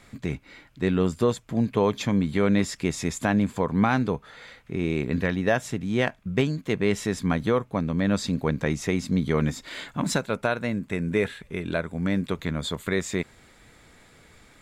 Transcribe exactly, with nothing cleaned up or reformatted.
de los dos punto ocho millones que se están informando. Eh, en realidad sería veinte veces mayor, cuando menos cincuenta y seis millones. Vamos a tratar de entender el argumento que nos ofrece